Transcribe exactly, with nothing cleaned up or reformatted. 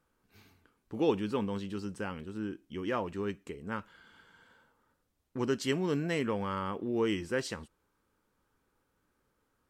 不过我觉得这种东西就是这样，就是有要我就会给。那我的节目的内容啊，我也在想，